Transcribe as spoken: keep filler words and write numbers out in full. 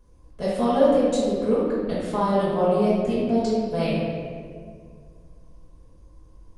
They followed them to the brook and fired a volley at them, but in vain.